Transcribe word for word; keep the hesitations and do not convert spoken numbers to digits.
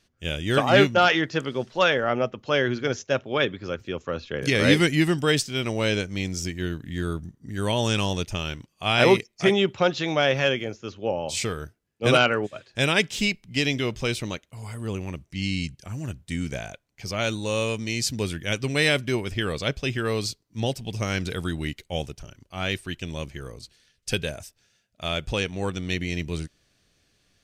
Yeah, you're so I'm not your typical player. I'm not the player who's going to step away because I feel frustrated. Yeah, right? you've you've embraced it in a way that means that you're you're you're all in all the time. I, I will continue I, punching my head against this wall. Sure. No and matter what. And I keep getting to a place where I'm like, oh, I really want to be, I want to do that. Because I love me some Blizzard. The way I do it with Heroes, I play Heroes multiple times every week, all the time. I freaking love Heroes to death. Uh, I play it more than maybe any Blizzard.